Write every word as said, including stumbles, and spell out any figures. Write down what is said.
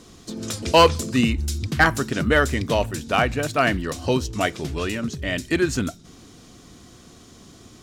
of the African American Golfers Digest. I am your host, Michael Williams, and it is an